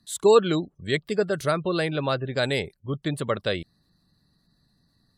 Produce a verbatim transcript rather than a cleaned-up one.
స్కోర్లు వ్యక్తిగత ట్రాంపోలైన్ల మాదిరిగానే గుర్తించబడతాయి.